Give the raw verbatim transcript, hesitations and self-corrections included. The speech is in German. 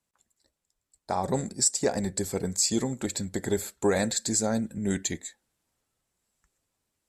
Darum ist hier eine Differenzierung durch den Begriff Brand Design nötig.